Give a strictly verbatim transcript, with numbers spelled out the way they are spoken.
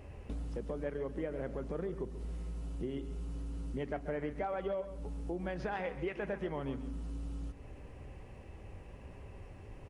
sector de Río Piedras de Puerto Rico, y mientras predicaba yo un mensaje, di este testimonio.